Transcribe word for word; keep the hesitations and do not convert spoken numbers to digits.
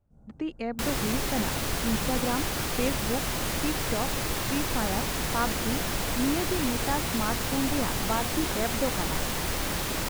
ᱵᱟᱹᱲᱛᱤ ᱮᱯ ᱫᱚ ᱦᱩᱭᱩᱜ ᱠᱟᱱᱟ Instagram, Facebook, TikTok, free fire, PUBG. ᱱᱤᱭᱟᱹ ᱜᱮ ᱱᱮᱛᱟᱨ ᱥᱢᱟᱨᱴᱯᱷᱳᱱ ᱨᱮᱭᱟᱜ ᱵᱟᱹᱲᱛᱤ ᱮᱯ ᱫᱚ ᱠᱟᱱᱟ᱾